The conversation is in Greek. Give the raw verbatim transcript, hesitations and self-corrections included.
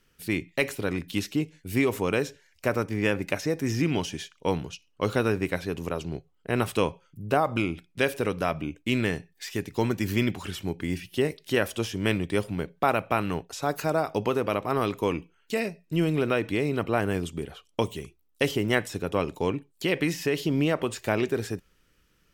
έξτρα Λυκίσκη δύο φορές κατά τη διαδικασία της ζύμωσης όμως, όχι κατά τη διαδικασία του βρασμού. Ένα αυτό. Double, δεύτερο double είναι σχετικό με τη δίνη που χρησιμοποιήθηκε και αυτό σημαίνει ότι έχουμε παραπάνω σάκχαρα, οπότε παραπάνω αλκοόλ. Και New England άι πι έι είναι απλά ένα είδος μπύρας. Οκ. Okay. Έχει εννιά τοις εκατό αλκοόλ και επίσης έχει μία από τις καλύτερες